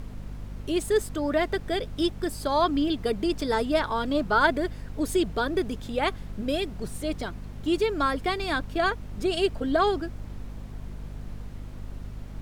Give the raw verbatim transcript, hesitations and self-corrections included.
इस स्टोरै तक्कर इक सौ मील गड्डी चलाइयै औने बाद उस्सी बंद दिक्खियै में गुस्से च आं की जे मालकै ने आखेआ जे एह् खु'ल्ला होग।